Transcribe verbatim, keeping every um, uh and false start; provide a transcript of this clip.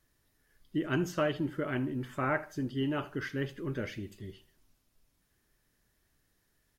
Die Anzeichen für einen Infarkt sind je nach Geschlecht unterschiedlich.